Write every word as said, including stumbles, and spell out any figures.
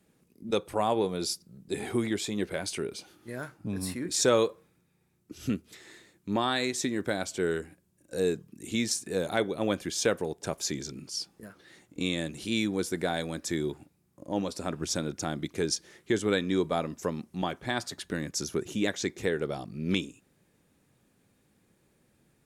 The problem is who your senior pastor is. Yeah, it's mm-hmm. huge. So my senior pastor, uh, he's uh, I, I went through several tough seasons. Yeah. And he was the guy I went to almost one hundred percent of the time because here's what I knew about him from my past experiences. He actually cared about me.